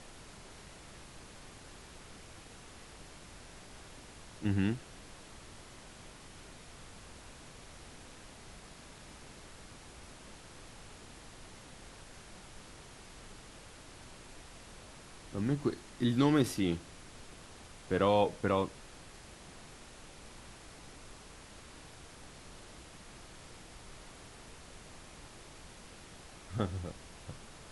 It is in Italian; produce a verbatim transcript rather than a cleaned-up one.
Mh-mh. A me que il nome sì, però però